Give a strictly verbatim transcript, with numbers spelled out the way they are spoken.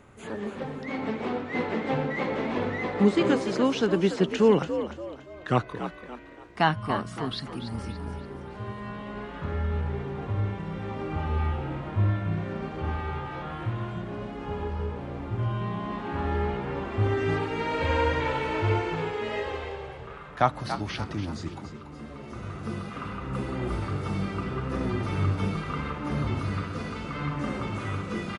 Muzika se sluša da bi se čula. Kako? Kako slušati muziku? Kako slušati muziku?